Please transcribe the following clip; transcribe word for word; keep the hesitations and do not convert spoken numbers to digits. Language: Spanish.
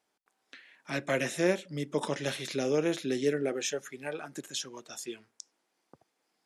Al parecer, muy pocos legisladores leyeron la versión final antes de su votación.